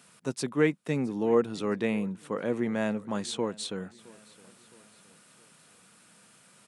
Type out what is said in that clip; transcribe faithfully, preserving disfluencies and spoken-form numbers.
That's a great thing the Lord has ordained for every man of my sort, sir.